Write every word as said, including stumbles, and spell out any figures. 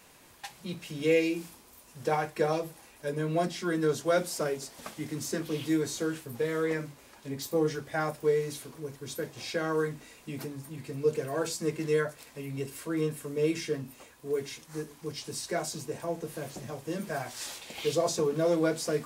E P A dot gov, and then once you're in those websites, you can simply do a search for barium and exposure pathways for, with respect to showering. You can you can look at arsenic in there, and you can get free information which which discusses the health effects and health impacts. There's also another website